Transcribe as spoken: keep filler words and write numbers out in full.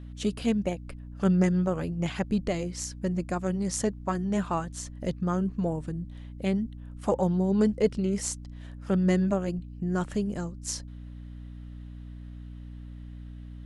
She came back, remembering the happy days when the governess had won their hearts at Mount Morven, and, for a moment at least, remembering nothing else.